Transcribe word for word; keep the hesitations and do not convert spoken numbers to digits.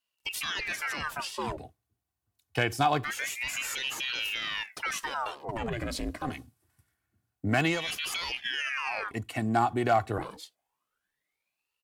Okay, it's not like nobody could have seen coming. Many of us, it cannot be Doctor Oz.